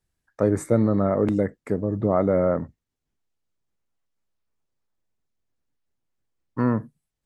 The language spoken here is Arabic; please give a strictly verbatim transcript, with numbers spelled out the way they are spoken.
طيب استنى انا اقول لك برضو على. مم.